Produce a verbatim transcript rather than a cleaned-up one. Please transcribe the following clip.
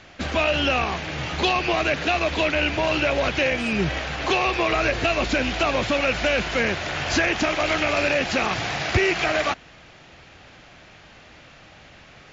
Espalda, cómo ha dejado con el molde a Boateng, cómo lo ha dejado sentado sobre el césped, se echa el balón a la derecha, pica de